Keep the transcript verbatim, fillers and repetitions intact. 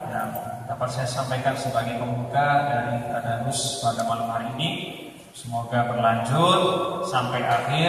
yang dapat saya sampaikan sebagai pembuka dari tadarus pada malam hari ini. Semoga berlanjut sampai akhir.